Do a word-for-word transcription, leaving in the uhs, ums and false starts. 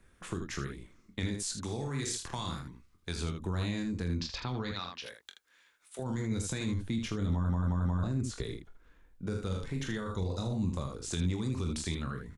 fruit tree, in its glorious prime, is a grand and towering object, forming the same feature in the Mar Mar Mar Mar landscape that the patriarchal elm does in New England scenery.